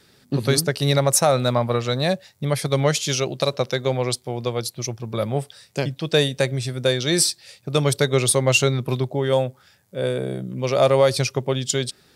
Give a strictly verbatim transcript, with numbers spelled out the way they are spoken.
Bo mhm. to jest takie nienamacalne, mam wrażenie. Nie ma świadomości, że utrata tego może spowodować dużo problemów. Tak. I tutaj tak mi się wydaje, że jest świadomość tego, że są maszyny, produkują, yy, może R O I ciężko policzyć.